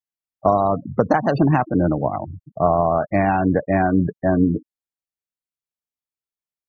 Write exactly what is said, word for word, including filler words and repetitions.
Uh, but that hasn't happened in a while. Uh, and, and, and